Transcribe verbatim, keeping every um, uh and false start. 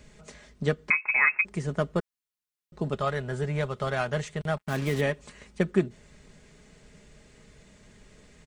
जब की सतह पर को बतौर नजरिया बतौर आदर्श के ना अपना लिया जाए, जबकि